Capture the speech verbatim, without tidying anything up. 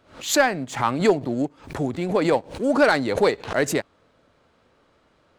擅长用毒，普丁会用，乌克兰也会，而且。